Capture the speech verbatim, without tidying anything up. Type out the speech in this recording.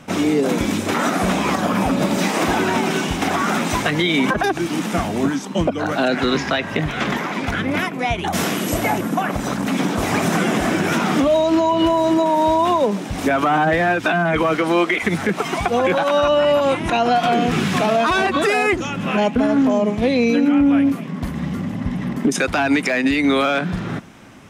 Yeah. Anjing. Ah, terus like-nya. I'm not ready. Stay put. Lo lo lo lo. Gak bahaya, tah gua gebukin. Oh, kalau kalau anjing. Not for me. Bisa tanik anjing gua.